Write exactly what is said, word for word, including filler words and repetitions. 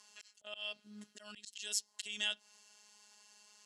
Uh, earnings just came out